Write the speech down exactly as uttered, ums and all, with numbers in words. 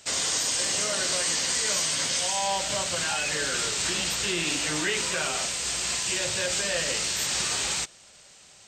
All pumping out here. B C, Eureka, T S F A.